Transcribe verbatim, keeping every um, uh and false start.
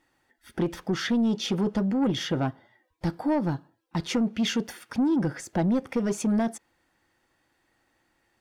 в предвкушении чего-то большего, такого, о чем пишут в книгах с пометкой восемнадцать.